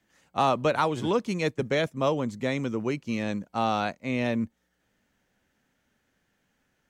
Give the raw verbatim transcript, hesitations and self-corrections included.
Uh, but I was looking at the Beth Mowins game of the weekend, uh, and